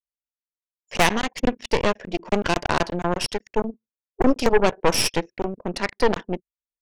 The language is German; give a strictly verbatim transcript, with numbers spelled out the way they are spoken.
Ferner knüpfte er für die Konrad-Adenauer-Stiftung und die Robert-Bosch-Stiftung Kontakte nach